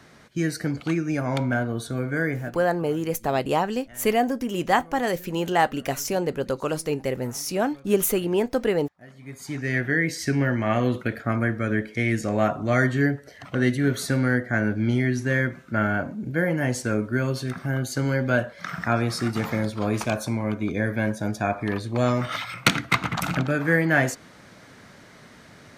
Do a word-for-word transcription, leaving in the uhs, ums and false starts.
puedan medir esta variable serán de utilidad para definir la aplicación de protocolos de intervención y el seguimiento preventivo. As you can see, they are very similar models, but Combine Brother K is a lot larger, but they do have similar kind of mirrors there. Uh, very nice though. Grills are kind of similar, but obviously different as well. He's got some more of the air vents on top here as well, but very nice.